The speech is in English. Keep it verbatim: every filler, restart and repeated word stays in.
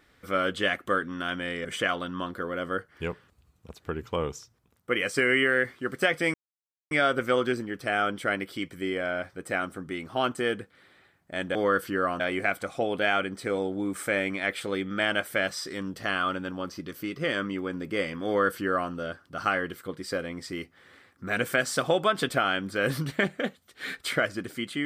uh, Jack Burton, I'm a Shaolin monk or whatever. Yep, that's pretty close. But yeah, so you're you're protecting uh, the villages in your town, trying to keep the uh, the town from being haunted. And or if you're on, uh, you have to hold out until Wu Feng actually manifests in town, and then once you defeat him, you win the game. Or if you're on the, the higher difficulty settings, he manifests a whole bunch of times and tries to defeat you